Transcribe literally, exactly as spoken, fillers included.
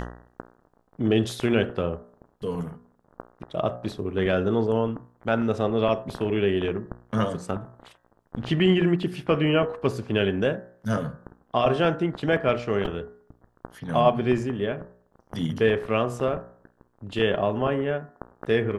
Manchester United abi. Doğru. Rahat bir soruyla geldin. O zaman ben de sana rahat bir soruyla geliyorum. Ha. Hazırsan. iki bin yirmi iki FIFA Dünya Kupası finalinde Ha. Arjantin kime karşı oynadı? A. Finalde. Brezilya, Değil. B. Fransa, C. Almanya, D.